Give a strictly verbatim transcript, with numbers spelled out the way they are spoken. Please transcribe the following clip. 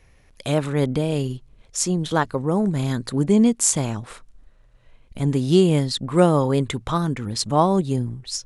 Every day seems like a romance within itself, and the years grow into ponderous volumes.